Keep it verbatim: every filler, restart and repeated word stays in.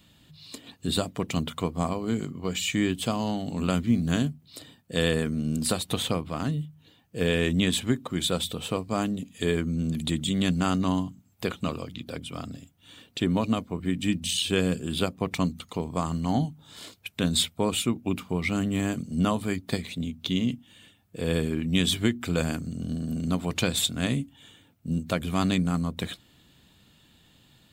zapoczątkowały właściwie całą lawinę zastosowań, niezwykłych zastosowań w dziedzinie nanotechnologii tak zwanej. Czyli można powiedzieć, że zapoczątkowano w ten sposób utworzenie nowej techniki, niezwykle nowoczesnej, tak zwanej nanotechnologii.